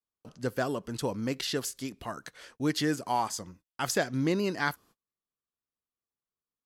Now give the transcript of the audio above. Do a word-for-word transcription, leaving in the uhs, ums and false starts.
develop into a makeshift skate park, which is awesome. I've sat many an after